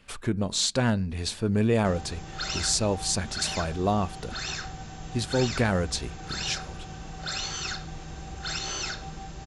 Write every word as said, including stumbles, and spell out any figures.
could not stand his familiarity, his self-satisfied laughter, his vulgarity, in short.